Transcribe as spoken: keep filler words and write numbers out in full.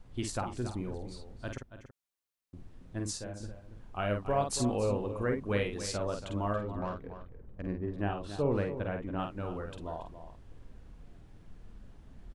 He stopped his mules, and said, "I have brought some oil a great way to sell at tomorrow's market, and it is now so late that I do not know where to lodge.